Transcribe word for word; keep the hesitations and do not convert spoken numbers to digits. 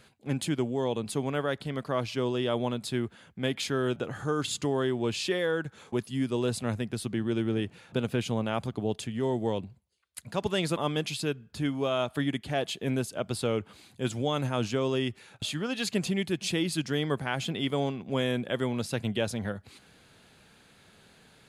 into the world. And so whenever I came across Jolie, I wanted to make sure that her story was shared with you, the listener. I think this will be really, really beneficial and applicable to your world. A couple things that I'm interested to uh, for you to catch in this episode is one, how Jolie, she really just continued to chase a dream or passion even when everyone was second guessing her.